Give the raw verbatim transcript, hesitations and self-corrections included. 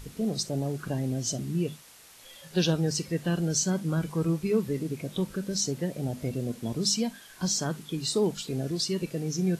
Jednostavна Украина за мир. Државниот секретар на САД Марко Рубио вели дека топката сега е на теренот на Русија, а САД ќе и соопшти на Русија дека нејзиниот